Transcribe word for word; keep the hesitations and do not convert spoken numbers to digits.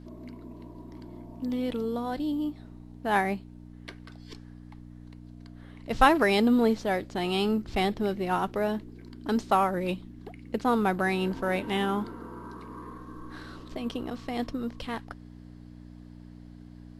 Little Lottie. Sorry. If I randomly start singing Phantom of the Opera, I'm sorry. It's on my brain for right now. I'm thinking of Phantom of Cap.